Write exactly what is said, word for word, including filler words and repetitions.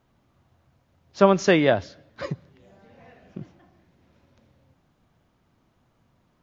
Someone say yes.